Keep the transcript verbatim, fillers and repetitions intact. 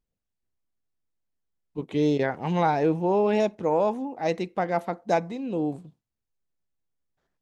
Porque, ah, vamos lá, eu vou, reprovo, aí tem que pagar a faculdade de novo.